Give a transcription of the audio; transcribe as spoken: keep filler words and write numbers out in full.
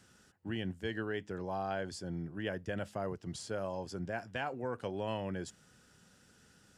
reinvigorate their lives and re-identify with themselves. And that, that work alone is